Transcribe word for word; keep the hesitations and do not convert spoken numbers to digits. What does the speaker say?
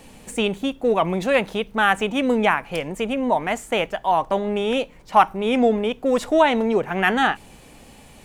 ซีนที่กูกับมึงช่วยกันคิดมาซีนที่มึงอยากเห็นซีนที่มึงบอกแมสเสจจะออกตรงนี้ช็อตนี้มุมนี้กูช่วยมึงอยู่ทั้งนั้นอ่ะ